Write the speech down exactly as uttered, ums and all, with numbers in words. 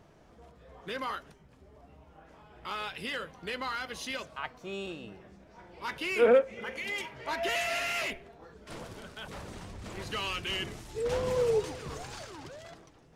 Neymar. Uh, here. Neymar, I have a shield. Aqui. Aqui. Aqui. Aqui. He's gone, dude.